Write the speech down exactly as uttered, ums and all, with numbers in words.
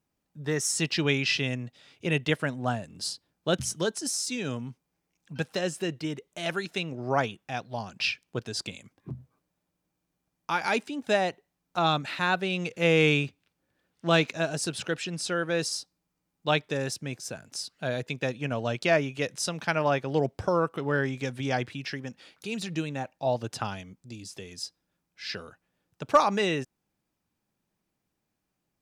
this situation in a different lens. Let's let's assume Bethesda did everything right at launch with this game. I, I think that um, having a like a, a subscription service like this makes sense. I, I think that, you know, like, yeah, you get some kind of like a little perk where you get V I P treatment. Games are doing that all the time these days. Sure. The problem is